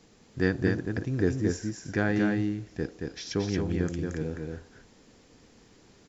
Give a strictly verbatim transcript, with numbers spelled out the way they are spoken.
Then, then, then I think there's this, this guy that, that showing your middle finger.